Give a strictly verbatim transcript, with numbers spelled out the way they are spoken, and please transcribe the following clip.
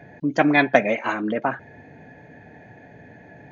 มึงจำงานแต่งไอ้อาร์มได้ปะ